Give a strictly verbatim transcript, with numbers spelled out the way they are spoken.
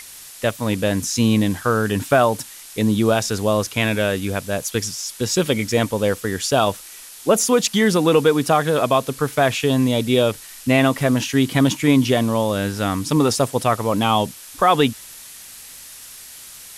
definitely been seen and heard and felt in the U S as well as Canada. You have that spe- specific example there for yourself. Let's switch gears a little bit. We talked about the profession, the idea of nanochemistry, chemistry in general, as um, some of the stuff we'll talk about now probably